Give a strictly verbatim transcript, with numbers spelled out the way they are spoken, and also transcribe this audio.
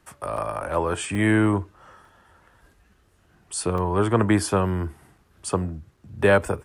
uh, L S U. So there's going to be some some depth at